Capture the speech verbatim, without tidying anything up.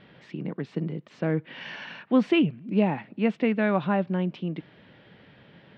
seen it rescinded. So we'll see. Yeah. Yesterday, though, a high of nineteen degrees.